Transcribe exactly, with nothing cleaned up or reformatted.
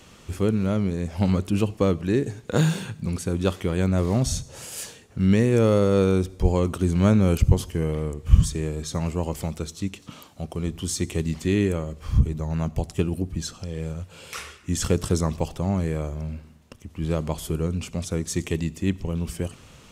Là, mais on m'a toujours pas appelé, donc ça veut dire que rien n'avance. Mais euh, pour Griezmann, je pense que c'est un joueur fantastique. On connaît tous ses qualités euh, et dans n'importe quel groupe, il serait, euh, il serait très important. Et euh, qui plus est à Barcelone, je pense avec ses qualités, il pourrait nous faire